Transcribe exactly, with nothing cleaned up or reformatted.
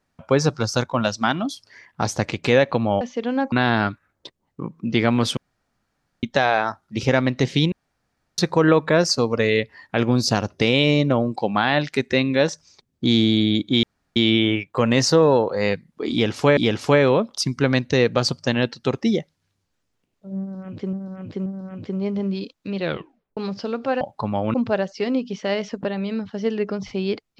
puedes aplastar con las manos hasta que queda como Hacer una... una, digamos, una bolita ligeramente fina. Se coloca sobre algún sartén o un comal que tengas y, y- y con eso eh, y el fue- y el fuego simplemente vas a obtener tu tortilla. Mm, enten- enten- Entendí, entendí. Mira, como solo para Como un comparación y quizá eso para mí es más fácil de conseguir.